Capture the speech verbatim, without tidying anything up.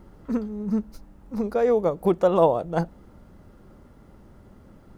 มึงก็อยู่กับกูตลอดนะ